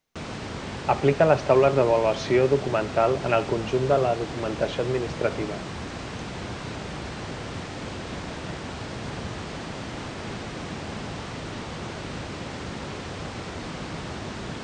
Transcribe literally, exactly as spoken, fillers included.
Aplica les taules d'avaluació documental en el conjunt de la documentació administrativa.